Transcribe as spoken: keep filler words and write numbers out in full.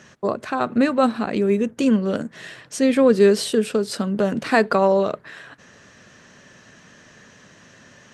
我它没有办法有一个定论，所以说我觉得试错成本太高了。